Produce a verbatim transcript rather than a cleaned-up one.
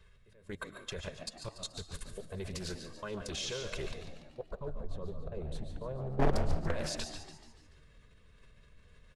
Every creature has purpose, and if it is a time to shirk it, what culprits are the babes whose final words rest?